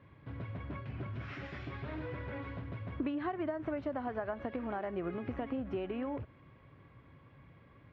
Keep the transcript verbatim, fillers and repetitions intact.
बिहार विधानसभेच्या दहा जागांसाठी होणाऱ्या निवडणुकीसाठी जेडीयू